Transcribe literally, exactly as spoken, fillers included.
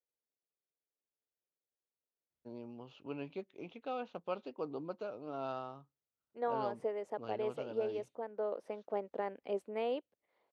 Tenemos, bueno, ¿en qué en qué acaba esa parte? Cuando matan a ah, No, no, se no, ahí no desaparece, matan a y ahí es nadie. cuando se encuentran Snape,